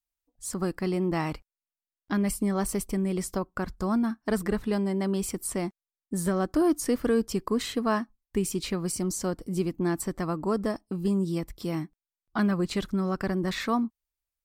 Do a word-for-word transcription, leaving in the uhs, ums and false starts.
свой календарь. Она сняла со стены листок картона, разграфленный на месяцы, с золотой цифрой текущего тысяча восемьсот девятнадцатого года в виньетке. Она вычеркнула карандашом